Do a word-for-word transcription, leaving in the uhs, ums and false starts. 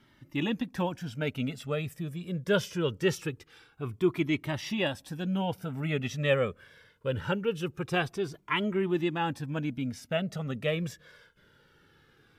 The Olympic torch was making its way through the industrial district of Duque de Caxias to the north of Rio de Janeiro, when hundreds of protesters, angry with the amount of money being spent on the Games,